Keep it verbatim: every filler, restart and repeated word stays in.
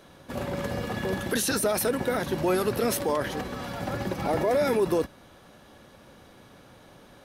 O que precisasse era o kart, boiando no transporte. Agora mudou.